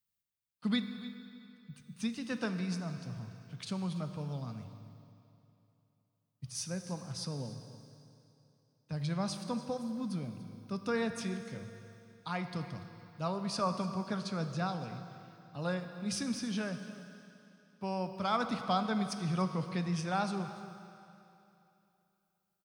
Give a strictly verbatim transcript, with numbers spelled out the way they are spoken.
Akoby cítite ten význam toho, že k čomu sme povolaní. Byť svetlom a solou. Takže vás v tom povzbudzujem. Toto je cirkev. Aj toto. Dalo by sa o tom pokračovať ďalej. Ale myslím si, že po práve tých pandemických rokoch, kedy zrazu